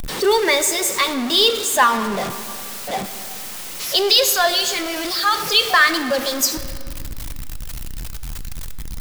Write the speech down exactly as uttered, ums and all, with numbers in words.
through meshes and deep sound. In this solution we will have three panic buttons.